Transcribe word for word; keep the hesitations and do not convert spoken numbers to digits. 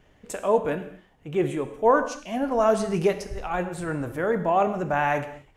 To open, it gives you a porch and it allows you to get to the items that are in the very bottom of the bag